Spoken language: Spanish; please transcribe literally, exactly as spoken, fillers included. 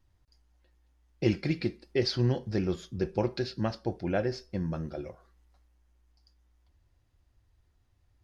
El cricket es uno de los deportes más populares en Bangalore.